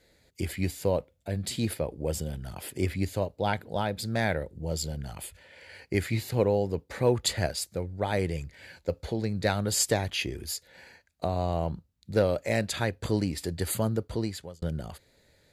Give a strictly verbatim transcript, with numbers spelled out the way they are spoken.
if you thought Antifa wasn't enough, if you thought Black Lives Matter wasn't enough, if you thought all the protests, the rioting, the pulling down of statues, um, the anti-police, the defund the police wasn't enough,